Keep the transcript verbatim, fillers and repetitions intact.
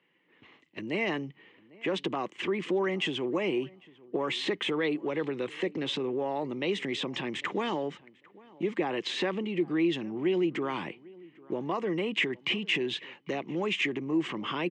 And then, just about three, four inches away, or six or eight, whatever the thickness of the wall and the masonry, sometimes twelve, you've got it seventy degrees and really dry. Well, Mother Nature teaches that moisture to move from high